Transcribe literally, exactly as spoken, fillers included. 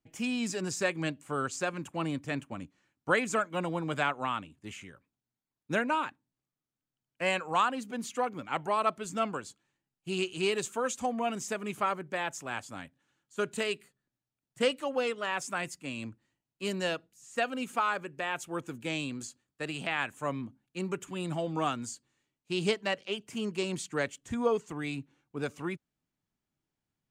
tease in the segment for seven twenty and ten twenty. Braves aren't going to win without Ronnie this year. They're not. And Ronnie's been struggling. I brought up his numbers. He he hit his first home run in seventy-five at-bats last night. So take take away last night's game. In the seventy-five at-bats worth of games that he had from in between home runs, he hit in that eighteen-game stretch, two oh three with a three